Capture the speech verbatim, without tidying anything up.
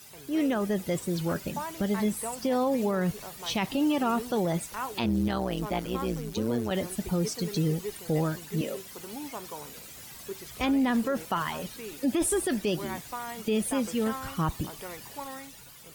You know that this is working, but it is still worth checking it off the list and knowing that it is doing what it's supposed to do for you. And number five, this is a biggie. This is your copy.